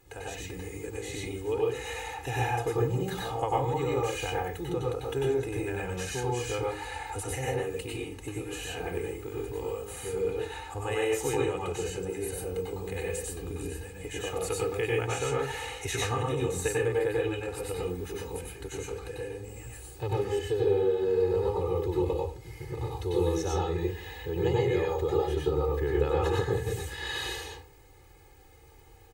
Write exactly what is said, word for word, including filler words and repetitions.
Társidegen is így volt, tehát, hogy mintha a magyarság tudata, történelme, sorsa az eleve két igazságra épült volna föl, amelyek folyamatosan az évszázadokon keresztül küzdenek és harcolnak egymással, és ha nagyon szembe kerülnek, azt a logikus konfliktusokat eredményez. Hát most nem akarok túl aktualizálni, hogy mennyire aktuális a darab például.